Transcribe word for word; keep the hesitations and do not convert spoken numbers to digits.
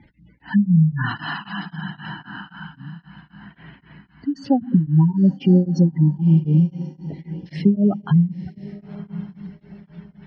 Just let the molecules of the universe fill up